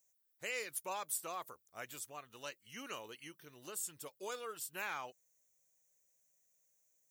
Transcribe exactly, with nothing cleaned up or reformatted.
Hey, it's Bob Stauffer. I just wanted to let you know that you can listen to Oilers Now